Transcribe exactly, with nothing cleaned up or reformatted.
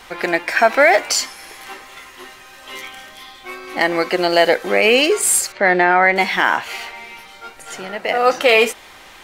We're going to cover it and we're going to let it raise for an hour and a half. See you in a bit. Okay.